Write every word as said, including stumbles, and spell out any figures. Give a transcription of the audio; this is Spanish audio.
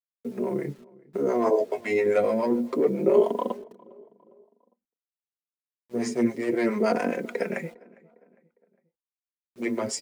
No, no, mi loco, no. Me sentí re mal, caray. Demasiado.